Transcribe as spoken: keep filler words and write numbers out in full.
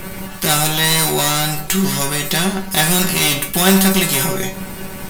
তাহলে one two হবে এটা। এখন এইট পয়েন্ট থাকলে কি হবে?